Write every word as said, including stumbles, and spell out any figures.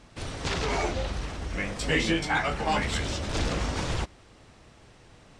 Mission accomplished.